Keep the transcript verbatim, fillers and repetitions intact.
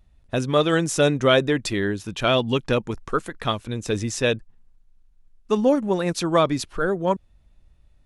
As mother and son dried their tears, the child looked up with perfect confidence as he said, "The Lord will answer Robbie's prayer, won't